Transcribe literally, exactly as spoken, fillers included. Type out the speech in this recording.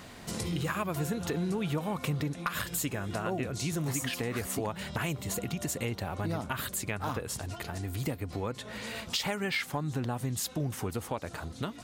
Ja, aber wir sind in New York in den achtzigern da. Oh, und diese Musik, stell dir vor, nein, das Lied ist älter, aber in ja. den achtzigern ah. hatte es eine kleine Wiedergeburt. Cherish von The Lovin' Spoonful, sofort erkannt, ne?